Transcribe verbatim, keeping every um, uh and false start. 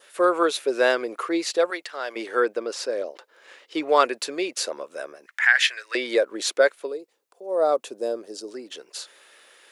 Fervors for them increased every time he heard them assailed. He wanted to meet some of them, and passionately yet respectfully pour out to them his allegiance.